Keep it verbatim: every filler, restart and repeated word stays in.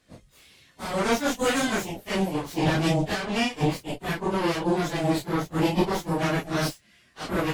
Pavorosos fueron los incendios y lamentable el espectáculo de algunos de nuestros políticos que una vez más aprovecharon